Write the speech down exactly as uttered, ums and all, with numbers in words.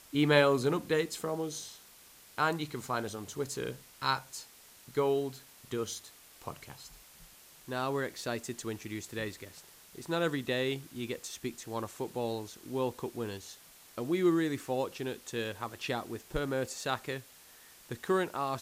emails and updates from us. And you can find us on Twitter at Gold Dust Podcast. Now we're excited to introduce today's guest. It's not every day you get to speak to one of football's World Cup winners. And we were really fortunate to have a chat with Per Mertesacker, the current Arsenal